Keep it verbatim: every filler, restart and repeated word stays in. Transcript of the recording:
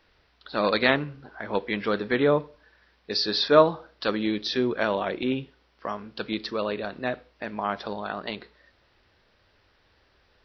So again, I hope you enjoyed the video. This is Phil, W two L I E, from W two L I E dot net and Monotone Island Incorporated